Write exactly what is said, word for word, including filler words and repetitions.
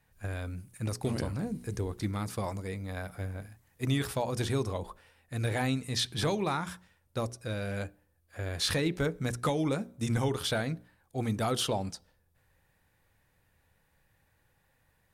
Um, en dat komt oh, ja. dan hè, door klimaatverandering. Uh, uh, in ieder geval, het is heel droog. En de Rijn is zo laag dat uh, uh, schepen met kolen die nodig zijn om in Duitsland